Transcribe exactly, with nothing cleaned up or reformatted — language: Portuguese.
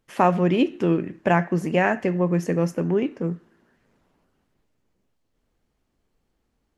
favorito pra cozinhar? Tem alguma coisa que você gosta muito?